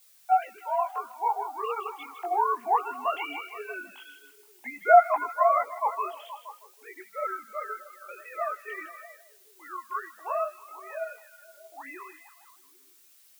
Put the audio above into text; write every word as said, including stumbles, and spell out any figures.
What we're really looking for, more than money, is feedback on the product. Help us make it better and better. In our case, we were very blessed. We had really